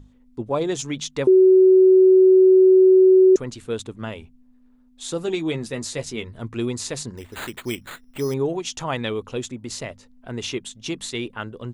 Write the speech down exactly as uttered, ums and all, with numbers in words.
The Whalers reached Devon twenty-first of May. Southerly winds then set in and blew incessantly for six weeks, during all which time they were closely beset, and the ships Gypsy and